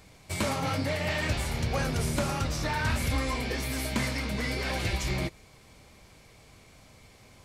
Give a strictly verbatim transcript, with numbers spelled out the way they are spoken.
When the sun shines through, is this really real?